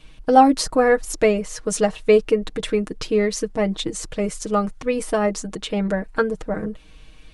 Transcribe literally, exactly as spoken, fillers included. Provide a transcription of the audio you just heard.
A large square of space was left vacant between the tiers of benches placed along three sides of the chamber and the throne.